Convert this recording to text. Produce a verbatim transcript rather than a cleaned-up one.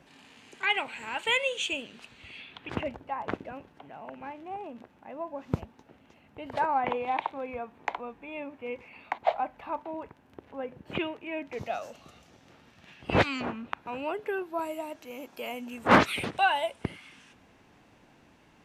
I don't have anything. Because you guys don't know my name. My Roblox name. Even though I actually reviewed it a couple, like two years ago. Hmm. I wonder why that didn't get any views. But